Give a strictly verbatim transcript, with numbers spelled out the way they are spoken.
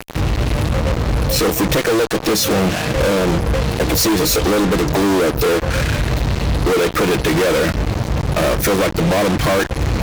So if we take a look at this one, um, I can see there's a little bit of glue right there where they put it together. Uh, it feels like the bottom part